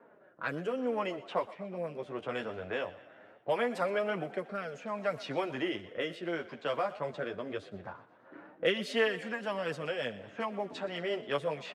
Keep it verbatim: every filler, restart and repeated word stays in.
안전요원인 척 행동한 것으로 전해졌는데요. 범행 장면을 목격한 수영장 직원들이 A씨를 붙잡아 경찰에 넘겼습니다. A씨의 휴대전화에서는 수영복 차림인 여성